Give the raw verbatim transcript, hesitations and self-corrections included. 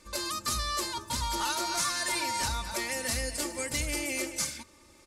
हमारी झापेरे झुपड़ी